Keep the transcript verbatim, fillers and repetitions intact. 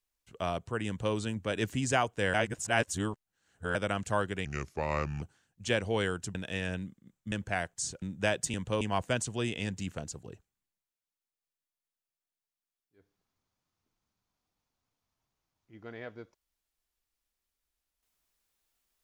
uh, pretty imposing. But if he's out there, I guess that's your that I'm targeting. If I'm Jed Hoyer to and impact that team offensively and defensively. You're going to have the